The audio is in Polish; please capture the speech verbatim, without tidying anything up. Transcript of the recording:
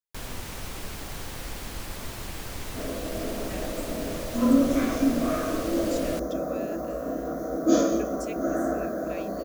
świadczyły, które uciekły z Ukrainy